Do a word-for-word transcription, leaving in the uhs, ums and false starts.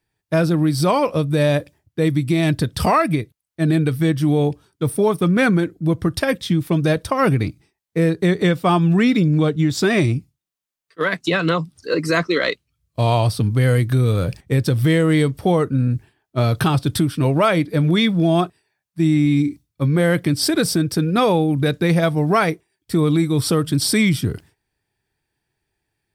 As a result of that, they began to target an individual. The Fourth Amendment will protect you from that targeting. If I'm reading what you're saying. Correct. Yeah, no, exactly right. Awesome. Very good. It's a very important uh, constitutional right. And we want the American citizen to know that they have a right to a legal search and seizure.